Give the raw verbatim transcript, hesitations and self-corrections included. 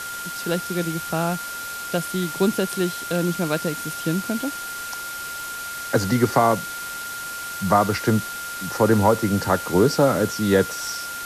gibt es vielleicht sogar die Gefahr, dass die grundsätzlich äh, nicht mehr weiter existieren könnte? Also die Gefahr war bestimmt vor dem heutigen Tag größer, als sie jetzt